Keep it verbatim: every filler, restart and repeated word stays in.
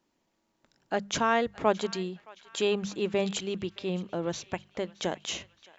A child prodigy, James eventually became a respected judge.